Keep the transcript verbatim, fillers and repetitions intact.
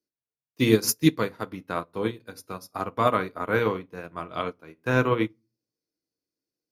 Ties tipaj habitatoj estas arbaraj areoj de malaltaj teroj.